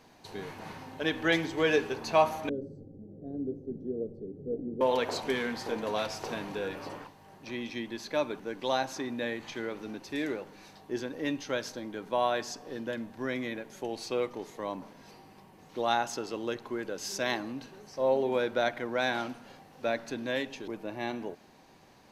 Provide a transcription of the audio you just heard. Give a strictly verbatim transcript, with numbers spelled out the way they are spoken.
And it brings with it the toughness and the fragility that you've all experienced in the last ten days. Gigi discovered the glassy nature of the material is an interesting device in then bringing it full circle from glass as a liquid, as sand, all the way back around, back to nature with the handle.